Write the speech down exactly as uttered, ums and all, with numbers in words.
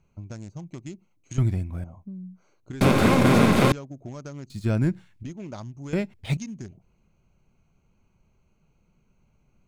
당당의 성격이 규정이 된 거예요. 음. 그래서 트럼프를 지지하고 공화당을 지지하는 미국 남부의 백인들